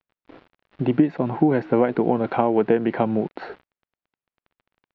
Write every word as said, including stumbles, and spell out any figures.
Debates on who has the right to own a car would then become moot.